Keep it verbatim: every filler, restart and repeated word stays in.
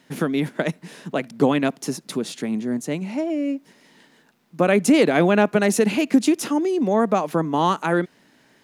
for me, right? Like going up to, to a stranger and saying, hey. But I did. I went up and I said, hey, could you tell me more about Vermont? I remember